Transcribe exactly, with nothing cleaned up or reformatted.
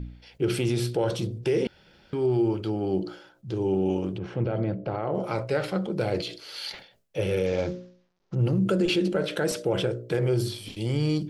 Eu fiz esporte desde do, do, do, do fundamental até a faculdade. É, nunca deixei de praticar esporte até meus vinte,